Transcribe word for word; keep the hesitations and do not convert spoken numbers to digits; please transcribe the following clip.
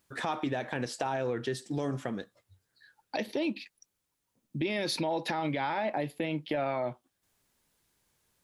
copy that kind of style or just learn from it? I think being a small town guy, I think uh,